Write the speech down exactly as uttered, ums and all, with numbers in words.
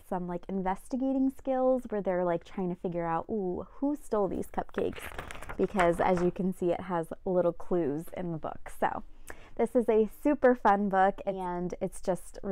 some like investigating skills where they're like trying to figure out, ooh, who stole these cupcakes? Because as you can see, it has little clues in the book. So this is a super fun book, and it's just